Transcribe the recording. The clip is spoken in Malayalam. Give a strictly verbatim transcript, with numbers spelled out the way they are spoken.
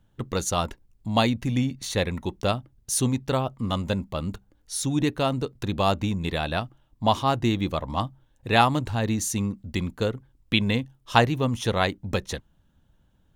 പ്രസാദ്, മൈഥിലി ശരൺ ഗുപ്ത, സുമിത്ര നന്ദൻ പന്ത്, സൂര്യകാന്ത് ത്രിപാഠി നിരാല, മഹാദേവി വർമ്മ, രാമധാരി സിംഗ് ദിൻകർ പിന്നെ ഹരിവംശ റായ് ബച്ചൻ.